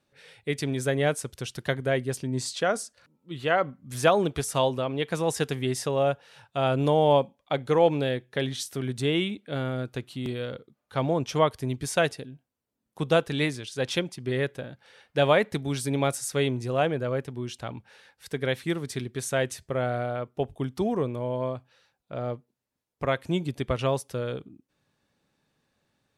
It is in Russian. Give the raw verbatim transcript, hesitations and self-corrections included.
этим не заняться, потому что когда, если не сейчас, я взял, написал, да, мне казалось это весело, но огромное количество людей такие, камон, чувак, ты не писатель. Куда ты лезешь? Зачем тебе это? Давай ты будешь заниматься своими делами, давай ты будешь там фотографировать или писать про поп-культуру, но э, про книги ты, пожалуйста,